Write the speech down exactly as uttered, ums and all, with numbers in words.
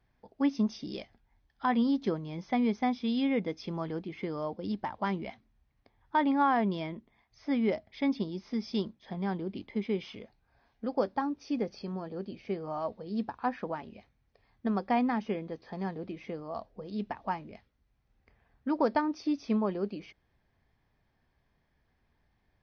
微型企业，二零一九年三月三十一日的期末留抵税额为一百万元。二零二二年四月申请一次性存量留抵退税时，如果当期的期末留抵税额为一百二十万元，那么该纳税人的存量留抵税额为一百万元。如果当期期末留抵税